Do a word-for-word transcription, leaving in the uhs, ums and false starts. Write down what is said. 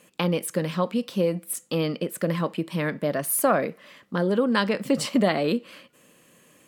and it's going to help your kids and it's going to help you parent better. So my little nugget for today